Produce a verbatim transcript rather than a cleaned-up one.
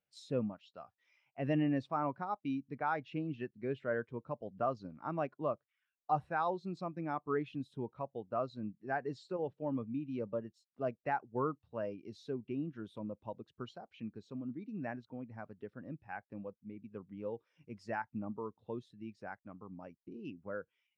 so much stuff. And then in his final copy, the guy changed it, the ghostwriter, to a couple dozen. I'm like, look, a thousand something operations to a couple dozen, that is still a form of media, but it's like that wordplay is so dangerous on the public's perception because someone reading that is going to have a different impact than what maybe the real exact number or close to the exact number might be, where